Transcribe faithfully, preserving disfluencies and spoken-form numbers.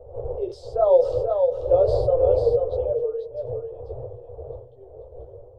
itself does something